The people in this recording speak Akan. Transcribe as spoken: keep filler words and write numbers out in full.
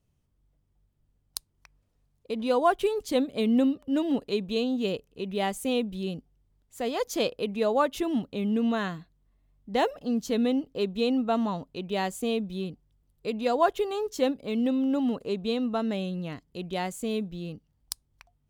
aduɔwɔtwe nkyɛm enum no mu ebien yɛ aduasa abien. Sɛ yɛkyɛ aduɔwɔtwe mu enum a, dɛm nkyɛm ebien bɛma wo aduasa abien. Aduɔwɔtwe ne nkyɛm enum no mu ebien bɛma yɛnya aduasa abien.